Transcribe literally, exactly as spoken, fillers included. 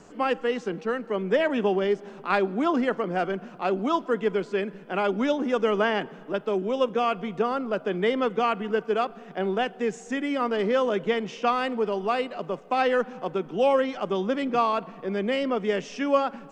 my face and turn from their evil ways, I will hear from heaven, I will forgive their sin, and I will heal their land. Let the will of God be done, let the name of God be lifted up, and let this city on the hill again shine with the light of the fire of the glory of the living God, in the name of Yeshua,